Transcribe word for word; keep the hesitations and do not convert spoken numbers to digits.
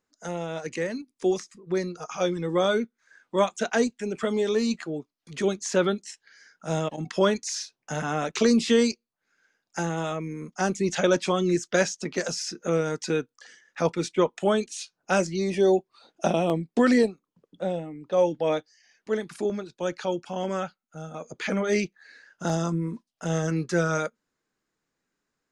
uh, again, fourth win at home in a row. We're up to eighth in the Premier League, or joint seventh uh, on points. Uh, clean sheet. Um, Anthony Taylor trying his best to get us uh, to help us drop points as usual. Um, brilliant um, goal by, brilliant performance by Cole Palmer, uh, a penalty, um, and uh,